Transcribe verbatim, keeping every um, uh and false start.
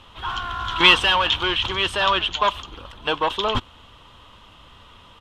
Give me a sandwich, Boosh. Give me a sandwich. Buff no buffalo?